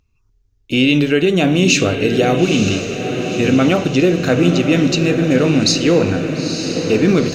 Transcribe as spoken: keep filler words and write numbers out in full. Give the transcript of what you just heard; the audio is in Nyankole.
Irindiro ry'enyamaishwa erya Bwindi ririmanywa kugira ebika bingi by'emiti n'ebimera omu nsi yoona, ebimwe